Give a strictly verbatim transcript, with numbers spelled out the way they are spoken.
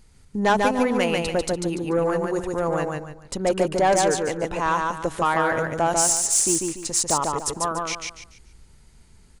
Nothing remained but to meet ruin with ruin, to make a desert in the path of the fire, and thus seek to stop its march.